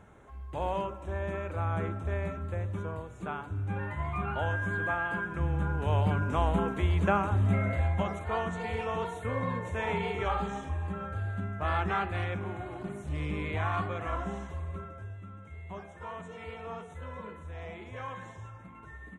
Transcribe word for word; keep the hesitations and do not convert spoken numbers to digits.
Otterajte deco san, osvanu o novi dan, odskočilo sunce i još, pa na nebu sija broš. Odskočilo sunce i još,